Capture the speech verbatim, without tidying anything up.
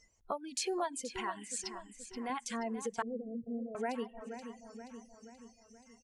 Only two months have passed, and that time is about already.